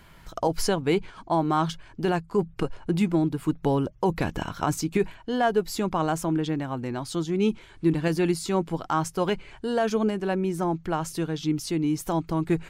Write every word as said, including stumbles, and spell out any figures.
observée en marge de la Coupe du monde de football au Qatar, ainsi que l'adoption par l'Assemblée générale des Nations unies d'une résolution pour instaurer la journée de la mise en place du régime sioniste en tant que